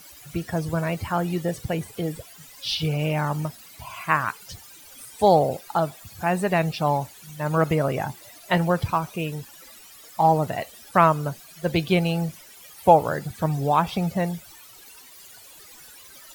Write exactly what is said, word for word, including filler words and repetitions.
because when I tell you this place is jam-packed, full of presidential memorabilia, and we're talking all of it from the beginning forward, from Washington